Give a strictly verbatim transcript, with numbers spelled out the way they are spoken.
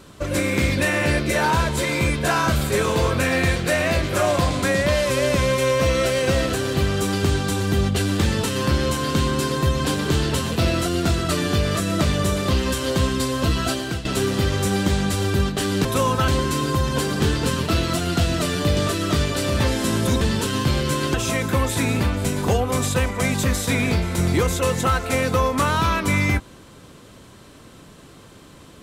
Linee di agitazione dentro me. Nasce così, come un semplice sì, io so già che domani